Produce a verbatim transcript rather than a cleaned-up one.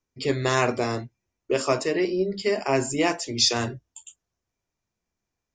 که مردن، به خاطر این که اذیت میشن.